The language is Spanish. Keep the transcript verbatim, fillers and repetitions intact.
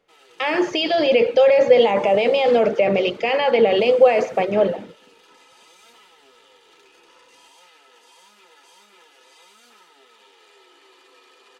Han sido directores de la Academia Norteamericana de la Lengua Española.